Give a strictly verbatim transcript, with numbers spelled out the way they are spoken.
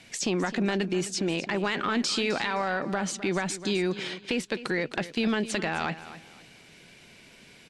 team recommended these to me. I went onto our Recipe Rescue Facebook group a few months ago. I